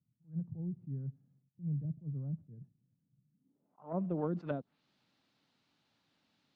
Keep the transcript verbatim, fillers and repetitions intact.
We're going to close here, singing Death Was Arrested. I love the words of that.